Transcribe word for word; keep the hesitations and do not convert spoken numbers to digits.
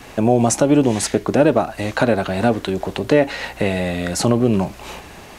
もうマスタービルドのスペックであれば、えー、彼らが選ぶということで、えー、その分の